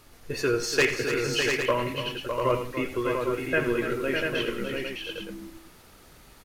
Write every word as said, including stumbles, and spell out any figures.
This is a sacred handshake bond that brought people into a family relationship.